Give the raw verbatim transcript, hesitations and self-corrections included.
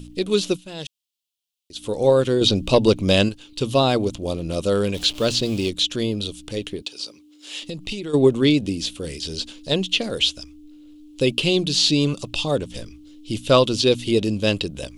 It was the fashion for orators and public men to vie with one another in expressing the extremes of patriotism, and Peter would read these phrases and cherish them. They came to seem a part of him. He felt as if he had invented them,